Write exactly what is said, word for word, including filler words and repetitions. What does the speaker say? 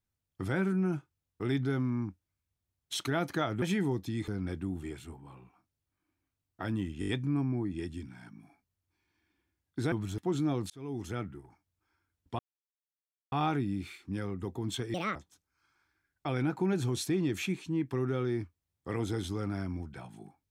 Vern lidem zkrátka do život jich nedůvěřoval. Ani jednomu jedinému. Dobře poznal celou řadu. Pár jich měl dokonce i rád. Ale nakonec ho stejně všichni prodali rozezlenému davu.